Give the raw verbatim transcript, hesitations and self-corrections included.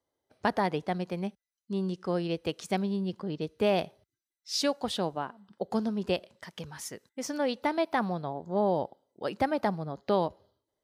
バターで炒めてね、にんにくを入れて、刻みにんにくを入れて、塩コショウはお好みでかけます。で、その炒めたものを、炒めたものと